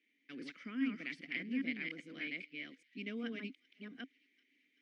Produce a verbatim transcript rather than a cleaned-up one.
I was crying, but at the end of it, I was like, you know what, my,